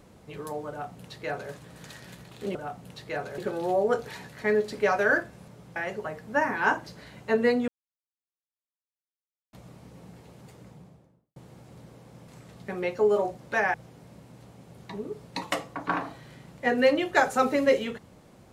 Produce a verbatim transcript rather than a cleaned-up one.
You roll it up together. You it up together. You can roll it kind of together, okay, like that, and then you and make a little bag. And then you've got something that you can